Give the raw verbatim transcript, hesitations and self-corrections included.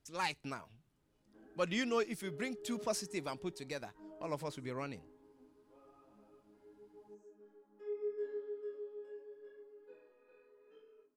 light now. But do you know if you bring two positive and put together, all of us will be running.